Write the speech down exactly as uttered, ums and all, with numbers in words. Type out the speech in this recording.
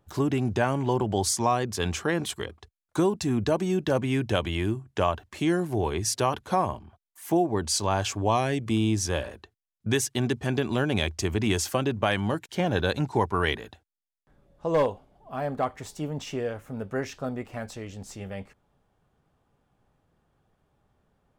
including downloadable slides and transcript, go to www.peervoice.com forward slash YBZ. This independent learning activity is funded by Merck Canada Incorporated. Hello, I am Doctor Stephen Chia from the British Columbia Cancer Agency in Vancouver.